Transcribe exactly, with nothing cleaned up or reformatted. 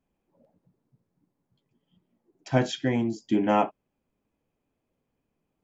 Touchscreens do not